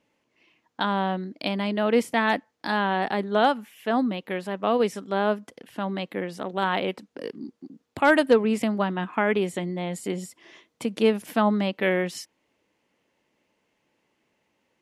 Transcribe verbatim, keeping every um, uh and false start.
Um, and I noticed that uh, I love filmmakers. I've always loved filmmakers a lot. It, part of the reason why my heart is in this is to give filmmakers